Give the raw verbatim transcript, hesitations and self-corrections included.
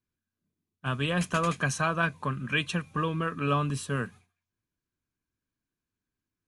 Había estado casada con Richard Plumer Lowndes, Sr.